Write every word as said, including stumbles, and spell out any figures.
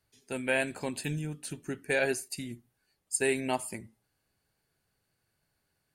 The man continued to prepare his tea, saying nothing.